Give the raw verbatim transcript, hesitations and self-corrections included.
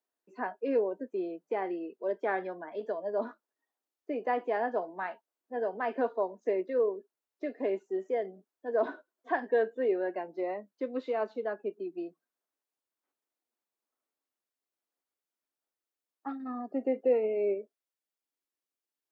常因为我自己家里我的家人有买一种那种自己在家那种麦那种麦克风，所以就就可以实现那种唱歌自由的感觉，就不需要去到 K T V。 啊，对对对，